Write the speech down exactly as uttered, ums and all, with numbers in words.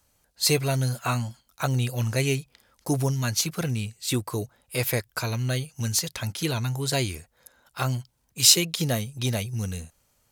जेब्लानो आं आंनि अनगायै गुबुन मानसिफोरनि जिउखौ एफेक्ट खालामनाय मोनसे थांखि लानांगौ जायो, आं इसे गिनाय-गिनाय मोनो।